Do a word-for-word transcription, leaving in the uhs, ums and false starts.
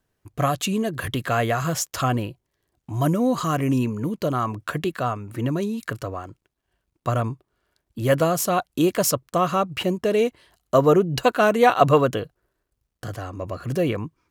प्राचीनघटिकायाः स्थाने मनोहारिणीं नूतनां घटिकां विनिमयीकृतवान्, परं यदा सा एकसप्ताहाभ्यन्तरे अवरुद्धकार्या अभवत् तदा मम हृदयं